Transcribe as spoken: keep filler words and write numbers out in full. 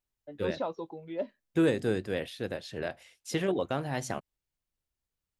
很多对需要做攻略。对对对，是的，是的。其实我刚才想。